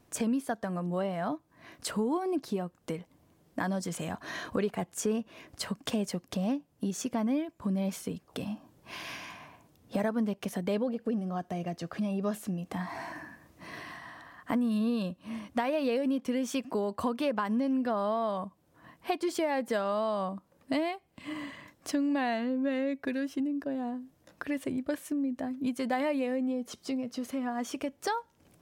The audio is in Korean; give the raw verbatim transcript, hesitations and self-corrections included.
재밌었던 건 뭐예요? 좋은 기억들 나눠주세요. 우리 같이 좋게 좋게 이 시간을 보낼 수 있게. 여러분들께서 내복 입고 있는 것 같다 해가지고 그냥 입었습니다. 아니, 나의 예은이 들으시고 거기에 맞는 거 해주셔야죠. 에? 정말 왜 그러시는 거야. 그래서 입었습니다. 이제 나야 예은이에 집중해 주세요. 아시겠죠?